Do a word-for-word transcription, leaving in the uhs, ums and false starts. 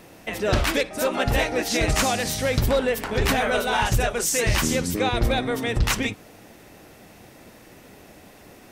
The victim of negligence, caught a straight bullet, been paralyzed ever since. Gives God reverence, speak